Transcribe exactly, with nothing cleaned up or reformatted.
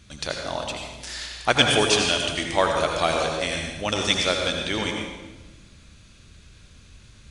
technology. I've been fortunate enough to be part of that pilot, and one of the things I've been doing